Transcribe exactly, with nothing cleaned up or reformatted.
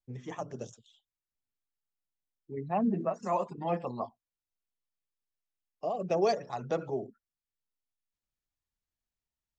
ان في حد دخل، ويهندل باسرع وقت ان هو يطلعه. اه ده واقف على الباب جوه.